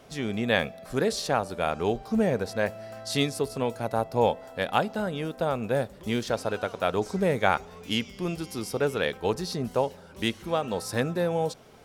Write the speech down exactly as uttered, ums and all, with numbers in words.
じゅうにねんフレッシャーズがろくめいですね。新卒の方と I ターン U ターンで入社された方ろくめいがいっぷんずつそれぞれご自身とビッグワンの宣伝を